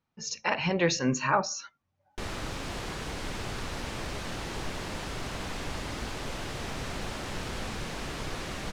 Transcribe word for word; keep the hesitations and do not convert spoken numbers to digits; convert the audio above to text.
At Henderson's house.